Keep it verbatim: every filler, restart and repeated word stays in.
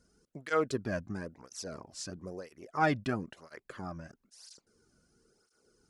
Go to bed, mademoiselle, said Milady. I don't like comments.